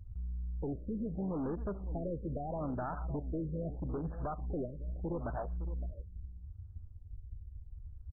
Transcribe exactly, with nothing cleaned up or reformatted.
Preciso de muletas para ajudar a andar depois de um acidente vascular cerebral.